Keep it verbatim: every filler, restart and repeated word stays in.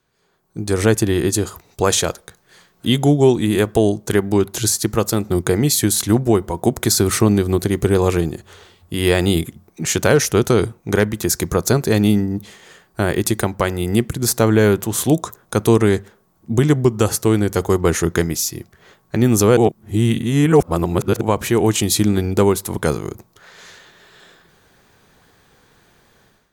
держателей этих площадок. И Google, и Apple требуют тридцатипроцентную комиссию с любой покупки, совершенной внутри приложения. И они считают, что это грабительский процент, и они, эти компании не предоставляют услуг, которые были бы достойны такой большой комиссии. Они называют и, и лёбаном, это вообще очень сильно недовольство выказывают.